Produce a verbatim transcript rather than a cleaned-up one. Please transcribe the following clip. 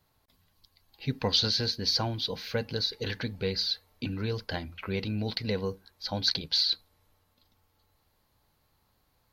He processes the sounds of fretless electric bass in real time, creating multi-level soundscapes.